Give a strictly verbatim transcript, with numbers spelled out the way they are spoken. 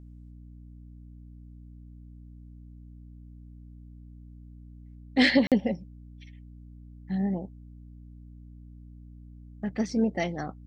はい。私みたいな